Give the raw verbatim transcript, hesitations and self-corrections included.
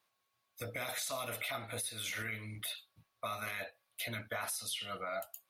The backside of campus is ringed by the Kennebecasis River.